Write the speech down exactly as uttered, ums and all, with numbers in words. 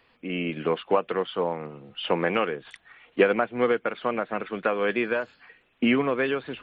y los cuatro son, son menores. Y además nueve personas han resultado heridas y uno de ellos es